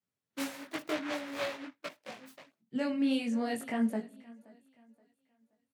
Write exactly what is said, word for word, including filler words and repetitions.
Lo mismo, descansa.